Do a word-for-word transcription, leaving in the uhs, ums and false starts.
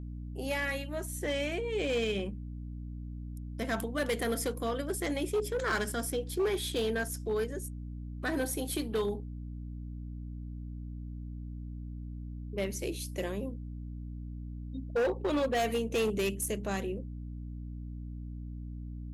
E aí você... Daqui a pouco o bebê tá no seu colo e você nem sentiu nada, só sente mexendo as coisas, mas não sente dor. Deve ser estranho. O corpo não deve entender que você pariu.